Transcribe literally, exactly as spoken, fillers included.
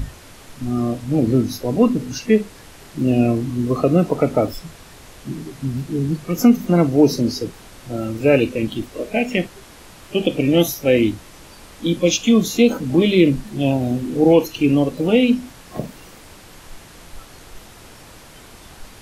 ну, люди свободны, пришли в выходной покататься. Процентов, наверное, восемьдесят взяли коньки в прокате, кто-то принес свои. И почти у всех были уродские Нортвей.